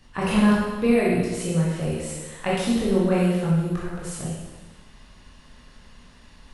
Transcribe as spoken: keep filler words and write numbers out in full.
I cannot bear you to see my face. I keep it away from you purposely.